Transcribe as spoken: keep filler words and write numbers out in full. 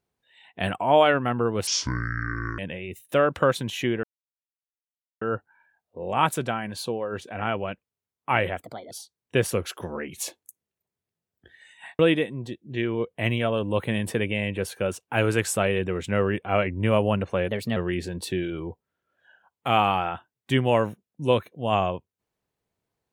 And all I remember was in a third-person shooter, lots of dinosaurs, and I went, I have to play this. This looks great. Really didn't do any other looking into the game just because I was excited. There was no re- I knew I wanted to play it. There's no reason to uh, do more look. Well,